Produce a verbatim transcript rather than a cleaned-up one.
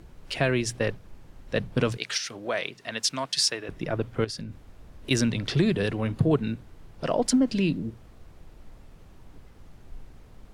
carries that that bit of extra weight. And it's not to say that the other person isn't included or important, but ultimately